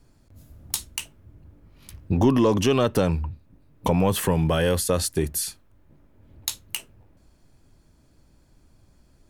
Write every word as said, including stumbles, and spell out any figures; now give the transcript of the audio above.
Goodluck Jonathan comot from Bayelsa State.